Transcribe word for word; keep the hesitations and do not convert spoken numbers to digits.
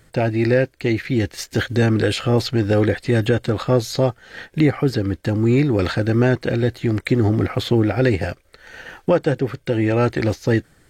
تعديلات كيفية استخدام الأشخاص بذوي الاحتياجات الخاصة لحزم التمويل والخدمات التي يمكنهم الحصول عليها. وتهدف التغييرات إلى السيطرة